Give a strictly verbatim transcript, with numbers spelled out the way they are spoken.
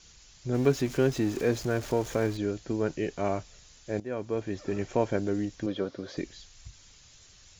Number sequence is S nine four five zero two one eight R and date of birth is twenty four February two zero two six.